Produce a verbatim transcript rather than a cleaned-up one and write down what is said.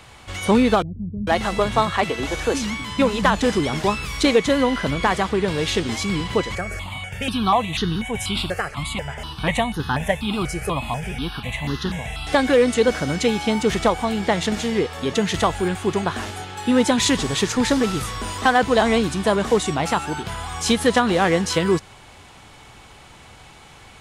从预告来看，官方还给了一个特写，用一大遮住阳光。这个真容可能大家会认为是李星云或者张子凡，毕竟老李是名副其实的大唐血脉，而张子凡在第六季做了皇帝，也可被称为真容。但个人觉得，可能这一天就是赵匡胤诞生之日，也正是赵夫人腹中的孩子，因为将氏指的是出生的意思。看来不良人已经在为后续埋下伏笔。其次，张李二人潜入